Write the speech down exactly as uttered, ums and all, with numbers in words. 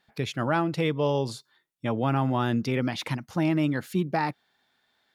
practitioner roundtables, you know, one-on-one data mesh kind of planning or feedback?